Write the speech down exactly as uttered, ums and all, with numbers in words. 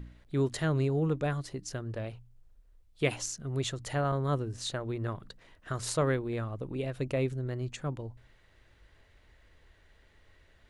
You will tell me all about it some day. Yes, and we shall tell our mothers, shall we not, how sorry we are that we ever gave them any trouble.